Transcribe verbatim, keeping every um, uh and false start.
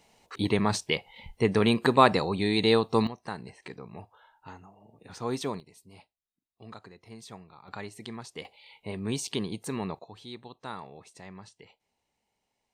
入れまして、で、ドリンクバーでお湯入れようと思ったんですけども、あの、予想以上にですね、音楽でテンションが上がりすぎまして、えー、無意識にいつものコーヒーボタンを押しちゃいまして、